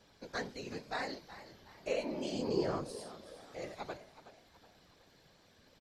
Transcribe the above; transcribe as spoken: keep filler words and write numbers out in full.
antigripal en niños.